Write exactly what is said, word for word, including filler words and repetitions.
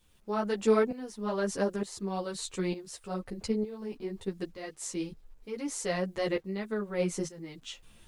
while the Jordan as well as other smaller streams flow continually into the Dead Sea. It is said that it never raises an inch.